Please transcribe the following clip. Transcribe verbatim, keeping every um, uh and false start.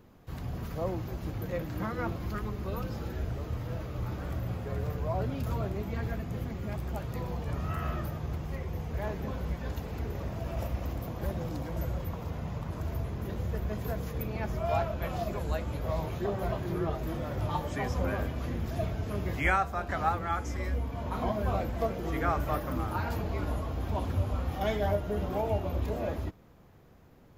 Let me go in. Maybe I got a different cap cut. I got a different cap. That's that skinny ass black bitch. She don't like me, bro. She's mad. You gotta fuck him out, Roxy? You gotta fuck him out. I don't give a fuck. I ain't gotta bring a roll about that.